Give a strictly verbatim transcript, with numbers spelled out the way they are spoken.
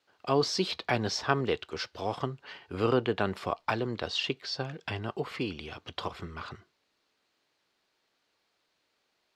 Aus Sicht eines Hamlet gesprochen, würde dann vor allem das Schicksal einer Ophelia betroffen machen.